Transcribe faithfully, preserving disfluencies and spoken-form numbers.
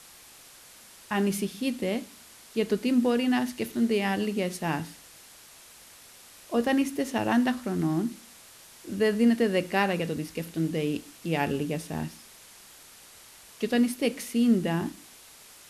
Ανησυχείτε για το τι μπορεί να σκέφτονται οι άλλοι για εσάς. Όταν είστε σαράντα χρονών, δεν δίνετε δεκάρα για το τι σκέφτονται οι άλλοι για σας. Και όταν είστε εξήντα,